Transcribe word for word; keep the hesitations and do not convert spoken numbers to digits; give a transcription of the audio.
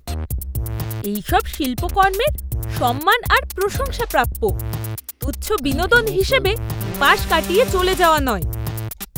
এইসব শিল্পকর্মের সম্মান আর প্রশংসা প্রাপ্য, তুচ্ছ বিনোদন হিসেবে পাশ কাটিয়ে চলে যাওয়া নয়।